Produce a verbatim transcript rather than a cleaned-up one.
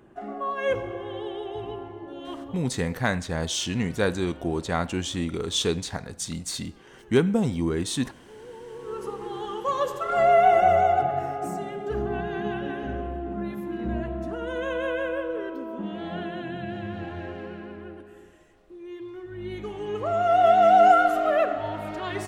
目前看起来，使女在这个国家就是一个生产的机器。原本以为是